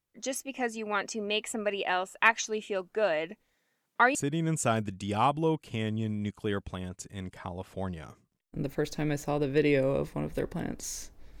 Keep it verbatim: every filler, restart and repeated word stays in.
just because you want to make somebody else actually feel good, are you sitting inside the Diablo Canyon nuclear plant in California? And the first time I saw the video of one of their plants,